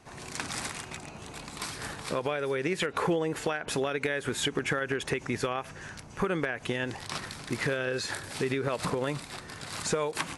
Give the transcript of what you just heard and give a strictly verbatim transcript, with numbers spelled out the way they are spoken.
Oh, by the way, these are cooling flaps. A lot of guys with superchargers take these off, put them back in because they do help cooling. So